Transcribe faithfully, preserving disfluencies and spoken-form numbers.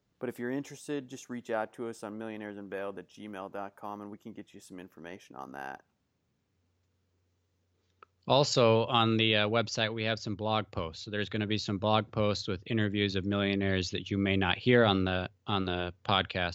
But if you're interested, just reach out to us on millionaires unveiled at gmail dot com and we can get you some information on that. Also, on the uh, website, we have some blog posts. So there's going to be some blog posts with interviews of millionaires that you may not hear on the on the podcast.